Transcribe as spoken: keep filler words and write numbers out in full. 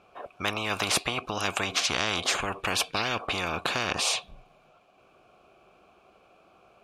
Many of these people have reached the age where presbyopia occurs.